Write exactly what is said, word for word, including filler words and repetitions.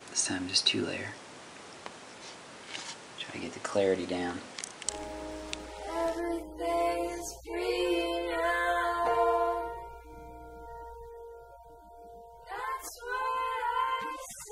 This time just two layer. Try to get the clarity down. Everything's free now. That's why